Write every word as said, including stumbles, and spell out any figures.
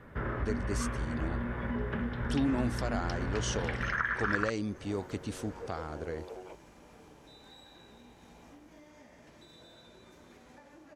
del destino. Tu non farai, lo so, come l'empio che ti fu padre.